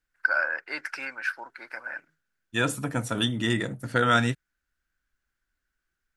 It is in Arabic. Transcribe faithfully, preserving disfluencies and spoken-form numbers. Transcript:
ثمانية كيه مش فور كيه كمان. يا اسطى ده كان سبعين جيجا، انت فاهم يعني ايه؟